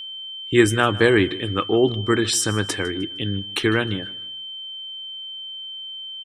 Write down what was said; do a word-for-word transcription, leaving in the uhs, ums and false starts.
He is now buried in the Old British Cemetery in Kyrenia.